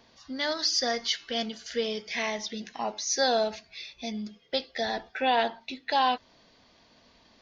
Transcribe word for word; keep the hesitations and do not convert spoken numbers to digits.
No such benefit has been observed in the pickup truck to cargo.